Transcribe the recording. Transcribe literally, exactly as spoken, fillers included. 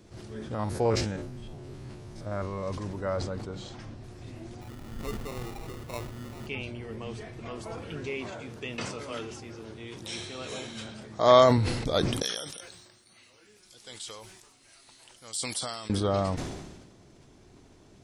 So I'm fortunate to have a, a group of guys like this. Game you were most the most engaged you've been so far this season. Do you, do you feel that way? Um, I, I, I think so. You know, sometimes. Um,